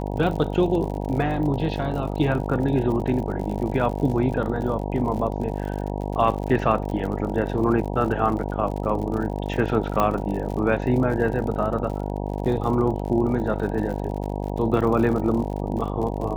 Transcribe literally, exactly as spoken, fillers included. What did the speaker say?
यार बच्चों को मैं मुझे शायद आपकी हेल्प करने की ज़रूरत ही नहीं पड़ेगी, क्योंकि आपको वही करना है जो आपके माँ बाप ने आपके साथ किया। मतलब जैसे उन्होंने इतना ध्यान रखा आपका, उन्होंने अच्छे संस्कार दिए। तो वैसे ही मैं जैसे बता रहा था कि हम लोग स्कूल में जाते थे जैसे, तो घर वाले मतलब